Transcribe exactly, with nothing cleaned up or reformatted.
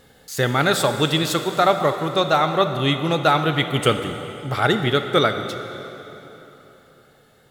ସେମାନେ ସବୁ ଜିନିଷକୁ ତାର ପ୍ରକୃତ ଦାମର ଦୁଇ ଗୁଣ ଦାମରେ ବିକୁଚନ୍ତି। ଭାରି ବିରକ୍ତ ଲାଗୁଚି।